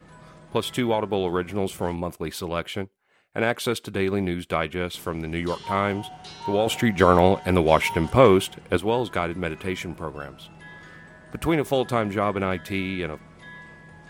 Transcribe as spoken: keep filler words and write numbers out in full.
plus two Audible originals from a monthly selection, and access to daily news digests from the New York Times, the Wall Street Journal, and the Washington Post, as well as guided meditation programs. Between a full-time job in I T and a